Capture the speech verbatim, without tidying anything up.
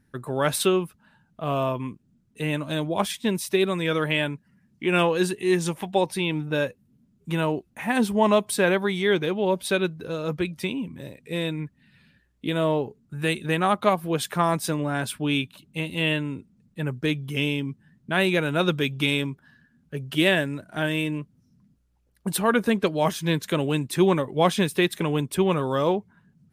aggressive. Um, and, and Washington State, on the other hand, you know, is, is a football team that, you know, has one upset every year. They will upset a, a big team. And, you know, they, they knock off Wisconsin last week in, in, in a big game. Now you got another big game again. I mean, it's hard to think that Washington's going to win two in a Washington State's going to win two in a row.